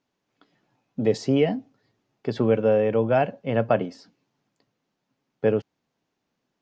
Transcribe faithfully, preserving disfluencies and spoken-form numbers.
Decía que su verdadero hogar era París, pero